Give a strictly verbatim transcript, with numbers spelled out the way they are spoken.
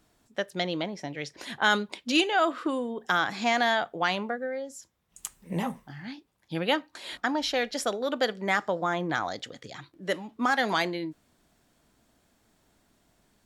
That's many, many centuries. Um, do you know who uh, Hannah Weinberger is? No. All right. Here we go. I'm going to share just a little bit of Napa wine knowledge with you. The modern wine